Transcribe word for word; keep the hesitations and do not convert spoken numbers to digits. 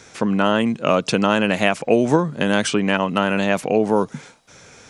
from nine uh, to nine and a half over, and actually now nine and a half over